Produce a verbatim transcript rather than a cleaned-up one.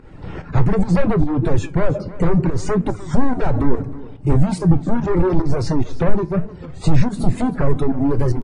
A previsão do direito ao esporte é um preceito fundador. Em vista de cuja realização histórica se justifica a autonomia das